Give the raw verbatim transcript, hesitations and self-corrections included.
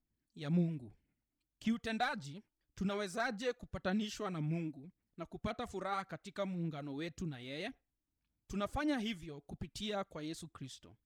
ya Mungu. Kiutendaji, tunawezaje kupatanishwa na Mungu na kupata furaha katika muungano wetu na yeye? Tunafanya hivyo kupitia kwa Yesu Kristo.